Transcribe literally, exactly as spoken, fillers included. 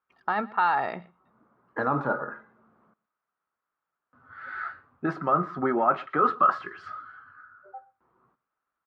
I'm Pi. And I'm Pepper. This month we watched Ghostbusters.